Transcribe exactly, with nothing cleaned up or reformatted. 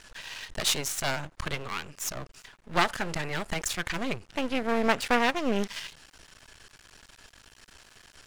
that she's uh, putting on. So welcome, Danielle. Thanks for coming. Thank you very much for having me.